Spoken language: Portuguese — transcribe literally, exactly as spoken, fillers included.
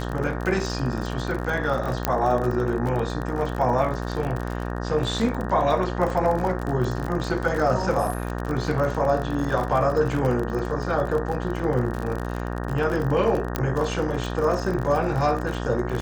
ela é precisa. Se você pega as palavras em alemão, assim, tem umas palavras que são, são cinco palavras para falar uma coisa. Então, quando você pega, sei lá, quando você vai falar de a parada de ônibus, aí você fala assim, ah, eu quero ponto de ônibus, né? Em alemão, o negócio chama Straßenbahn-Haltestelle, que é